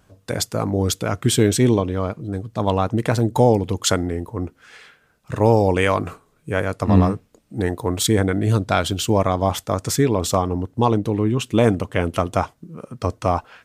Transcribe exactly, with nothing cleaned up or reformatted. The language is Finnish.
ja muista. Ja kysyin silloin jo niin kuin tavallaan, että mikä sen koulutuksen niin kuin rooli on. Ja, ja tavallaan mm. niin kuin siihen en ihan täysin suoraan vastausta silloin saanut, mutta mä olin tullut just lentokentältä tota,